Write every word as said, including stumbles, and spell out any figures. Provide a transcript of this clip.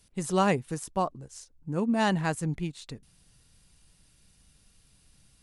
His life is spotless. No man has impeached him.